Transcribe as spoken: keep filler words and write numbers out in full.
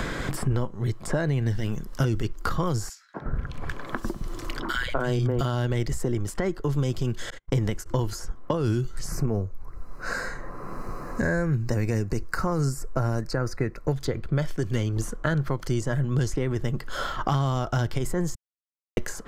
It's not returning anything. Oh, because I made, I made a silly mistake of making index of O small. Um, there we go. Because uh, JavaScript object method names and properties and mostly everything are uh, case sensitive,